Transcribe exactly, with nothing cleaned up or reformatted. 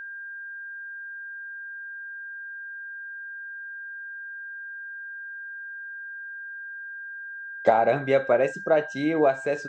Caramba, e aparece para ti o acesso